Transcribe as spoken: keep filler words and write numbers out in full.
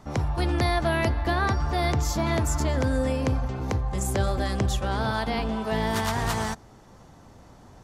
We never got the chance to leave this old and trodden ground.